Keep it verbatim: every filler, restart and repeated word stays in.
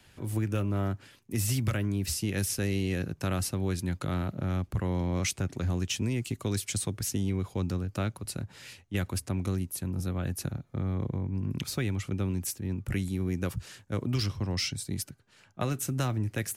видано зібрані всі есеї Тараса Возняка про штетли Галичини, які колись в часописі її виходили, так, оце якось там Галиція називається. В своєму ж видавництві він при її видав. Дуже хороший статистик. Але це давні тексти.